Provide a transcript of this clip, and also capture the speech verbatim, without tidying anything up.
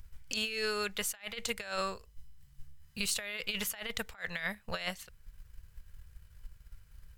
you decided to go, you started, you decided to partner with